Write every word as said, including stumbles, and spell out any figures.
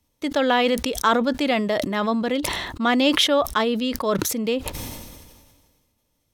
തൊള്ളായിരത്തി അറുപത്തിരണ്ട് നവംബറിൽ മനേക്ഷോ ഐ വി കോർപ്സിന്റെ